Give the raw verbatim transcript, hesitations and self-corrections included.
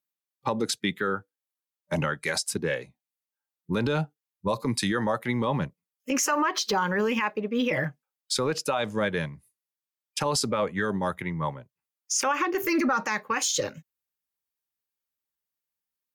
public speaker, and our guest today. Linda, welcome to Your Marketing Moment. Thanks so much, John. Really happy to be here. So let's dive right in. Tell us about your marketing moment. So I had to think about that question.